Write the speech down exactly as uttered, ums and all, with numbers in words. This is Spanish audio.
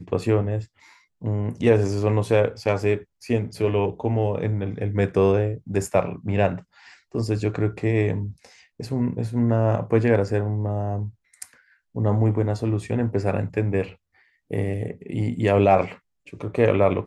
situaciones. Mm, y a veces eso no se, se hace cien- solo como en el, el método de, de estar mirando. Entonces yo creo que mm, es un, es una, puede llegar a ser una, una muy buena solución empezar a entender eh, y, y hablarlo. Yo creo que hablarlo